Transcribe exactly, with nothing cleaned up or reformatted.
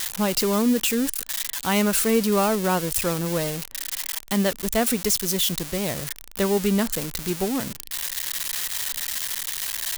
Why, to own the truth, I am afraid you are rather thrown away, and that with every disposition to bear, there will be nothing to be borne."